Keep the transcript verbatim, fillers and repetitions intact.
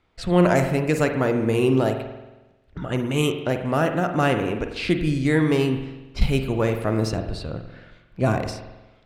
This one I think is like my main, like my main, like my, not my main, but should be your main takeaway from this episode. Guys,